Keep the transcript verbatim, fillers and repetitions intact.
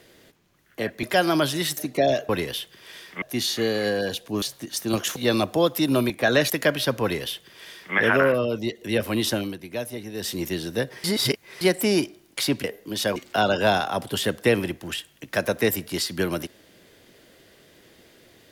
Επικά να μας λύσετε κάποιες απορίες. Τις ε, σπουδές στην Οξφόρδη, για να πω ότι νομικά λέστε κάποιες απορίες. Εδώ δι, διαφωνήσαμε με την Κάθια και δεν συνηθίζεται. Γιατί ξύπνησε μέσα αργά από το Σεπτέμβρη που κατατέθηκε η συμπληρωματική?